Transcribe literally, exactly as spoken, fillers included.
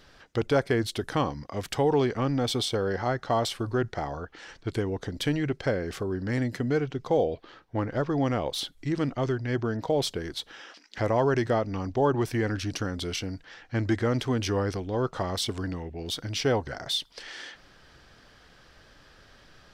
but decades to come of totally unnecessary high costs for grid power that they will continue to pay for remaining committed to coal when everyone else, even other neighboring coal states, had already gotten on board with the energy transition and begun to enjoy the lower costs of renewables and shale gas.